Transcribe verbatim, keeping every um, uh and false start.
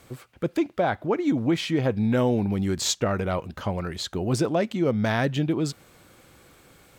But think back, what do you wish you had known when you had started out in culinary school? Was it like you imagined it was?